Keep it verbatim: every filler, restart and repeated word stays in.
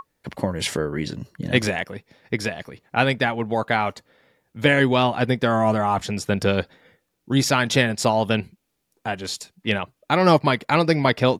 Cup corners for a reason. You know? Exactly. Exactly. I think that would work out very well. I think there are other options than to re-sign Chandon Sullivan. I just, you know, I don't know if Mike, I don't think Mike,